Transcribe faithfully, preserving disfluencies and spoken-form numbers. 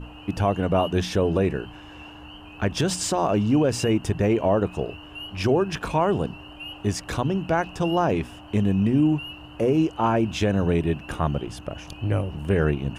Be talking about this show later. I just saw a U S A Today article. George Carlin is coming back to life in a new A I-generated comedy special. No. Very interesting.